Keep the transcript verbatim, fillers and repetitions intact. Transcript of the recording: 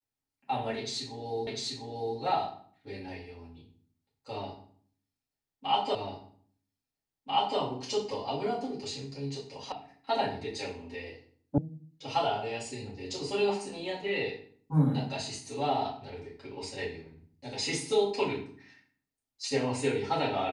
あまり脂肪脂肪が増えないようにとか、まあ、あとはまあ、あとは僕ちょっと油取るとシンプルにちょっとは肌に出ちゃうので、ちょっと肌荒れやすいので、ちょっとそれが普通に嫌で、なんか脂質はなるべく抑えるように。なんか脂質を取る幸せより肌が